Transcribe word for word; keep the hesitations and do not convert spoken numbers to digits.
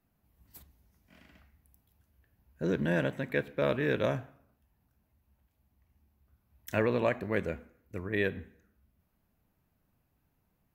Other than that, I think that's about it. I I really like the way the, the red